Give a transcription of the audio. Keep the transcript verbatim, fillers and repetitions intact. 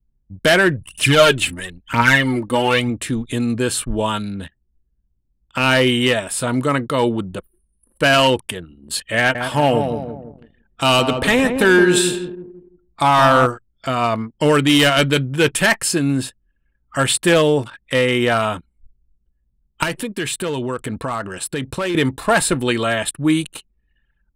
better judgment, I'm going to, in this one, I, yes, I'm going to go with the Falcons at, at home. home. Uh, the uh, Panthers, the Panthers are, um, or the, uh, the the Texans are still a, uh, I think they're still a work in progress. They played impressively last week.